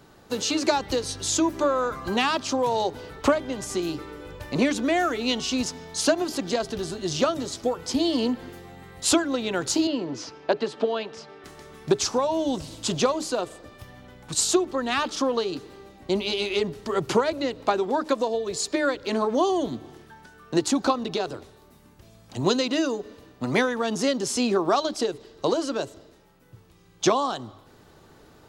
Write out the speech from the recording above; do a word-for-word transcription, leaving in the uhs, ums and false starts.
That she's got this supernatural pregnancy. And here's Mary, and she's, some have suggested as, as young as fourteen, certainly in her teens at this point, betrothed to Joseph, supernaturally in, in, in, pregnant by the work of the Holy Spirit in her womb. And the two come together. And when they do, when Mary runs in to see her relative, Elizabeth, John